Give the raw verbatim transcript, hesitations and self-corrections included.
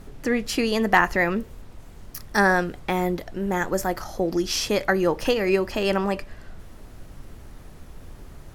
threw Chewie in the bathroom. Um, and Matt was like, holy shit, are you okay? Are you okay? And I'm like,